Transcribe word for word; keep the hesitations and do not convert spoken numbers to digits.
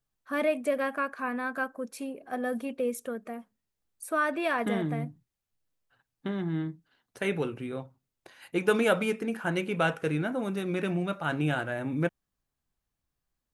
हर एक जगह का खाना का कुछ ही अलग ही टेस्ट होता है। स्वाद ही आ जाता है। हम्म हम्म हम्म सही बोल रही हो। एकदम ही अभी इतनी खाने की बात करी ना, तो मुझे मेरे मुंह में पानी आ रहा है।